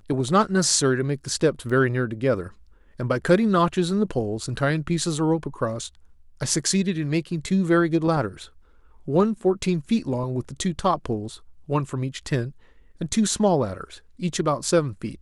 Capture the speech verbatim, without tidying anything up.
It was not necessary to make the steps very near together, and by cutting notches in the poles and tying pieces of rope across, I succeeded in making two very good ladders, one fourteen feet long with the two top poles, one from each tent, and two small ladders, each about seven feet.